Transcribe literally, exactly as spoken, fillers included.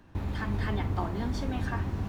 ทานทานอย่างต่อเนื่องใช่ไหมคะ